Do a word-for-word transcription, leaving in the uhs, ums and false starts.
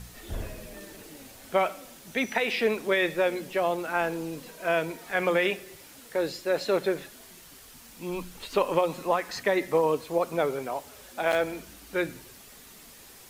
But be patient with um, John and um, Emily, because they're sort of sort of on like skateboards. What? No, they're not. Um, the